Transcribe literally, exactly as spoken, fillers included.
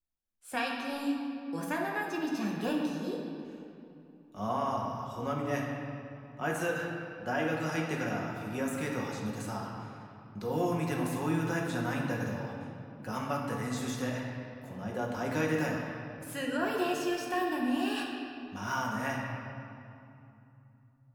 最近、幼なじみちゃん元気？ああ、ほなみね。あいつ、大学入ってからフィギュアスケートを始めてさ、どう見てもそういうタイプじゃないんだけど、頑張って練習して、こないだ大会出たよ。すごい練習したんだね。まあね。